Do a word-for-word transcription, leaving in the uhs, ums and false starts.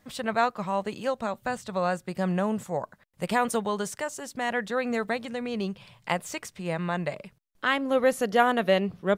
of alcohol the Eel Pout Festival has become known for. The council will discuss this matter during their regular meeting at six p.m. Monday. I'm Larissa Donovan, reporting.